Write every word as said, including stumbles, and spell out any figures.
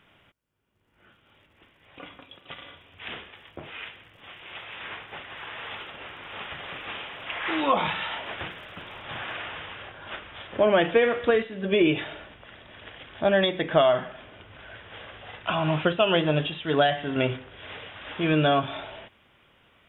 One of my favorite places to be, underneath the car. I don't know, for some reason it just relaxes me, even though